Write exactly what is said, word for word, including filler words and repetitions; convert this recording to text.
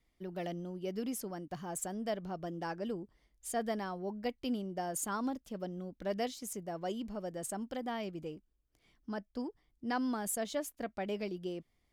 ಸವಾಲುಗಳನ್ನು ಎದುರಿಸುವಂತಹ ಸಂದರ್ಭ ಬಂದಾಗಲೂ ಸದನ ಒಗ್ಗಟ್ಟಿನಿಂದ ಸಾಮರ್ಥ್ಯವನ್ನು ಪ್ರದರ್ಶಿಸಿದ ವೈಭವದ ಸಂಪ್ರದಾಯವಿದೆ ಮತ್ತು ನಮ್ಮ ಸಶಸ್ತ್ರ ಪಡೆಗಳಿಗೆ